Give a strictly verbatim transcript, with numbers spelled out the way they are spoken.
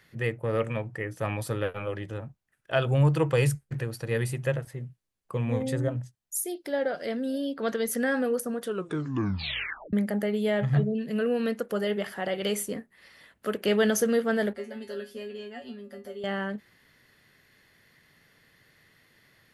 de Ecuador, ¿no? Que estamos hablando ahorita. ¿Algún otro país que te gustaría visitar así, con muchas Mm, ganas? sí, claro. A mí, como te mencionaba, me gusta mucho lo que es la- Me encantaría Ujú. algún- en algún momento poder viajar a Grecia, porque, bueno, soy muy fan de lo que es la mitología griega y me encantaría